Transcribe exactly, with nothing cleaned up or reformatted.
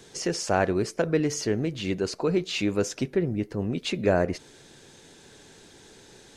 É necessário estabelecer medidas corretivas que permitam mitigar esse